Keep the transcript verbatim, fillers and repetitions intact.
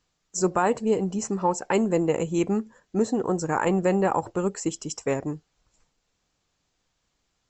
Sobald wir in diesem Haus Einwände erheben, müssen unsere Einwände auch berücksichtigt werden.